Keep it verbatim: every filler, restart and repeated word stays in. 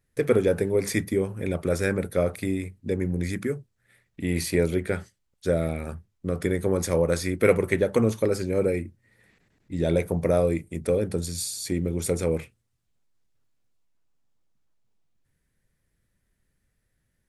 pero ya tengo el sitio en la plaza de mercado aquí de mi municipio y sí es rica. O sea, no tiene como el sabor así, pero porque ya conozco a la señora y, y ya la he comprado y, y todo, entonces sí me gusta el sabor.